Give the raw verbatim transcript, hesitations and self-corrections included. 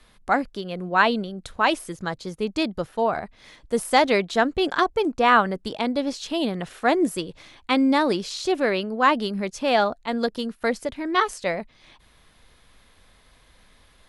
barking and whining twice as much as they did before, the setter jumping up and down at the end of his chain in a frenzy, and Nellie shivering, wagging her tail, and looking first at her master